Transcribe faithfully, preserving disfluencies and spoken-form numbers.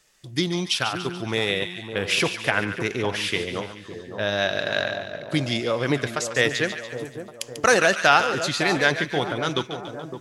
denunciato come eh, scioccante e osceno, eh, quindi ovviamente fa specie, però in realtà ci si rende anche conto, andando